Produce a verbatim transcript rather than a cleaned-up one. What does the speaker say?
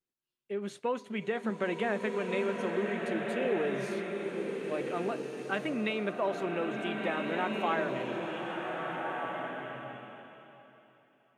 It was supposed to be different, but again, I think what Namath's alluding to too is, like, unless, I think Namath also knows deep down they're not firing anyone.